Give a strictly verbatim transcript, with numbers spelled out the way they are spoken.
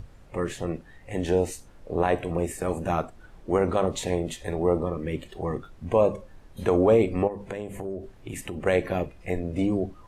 person and just lie to myself that we're gonna change and we're gonna make it work. But the way more painful is to break up and deal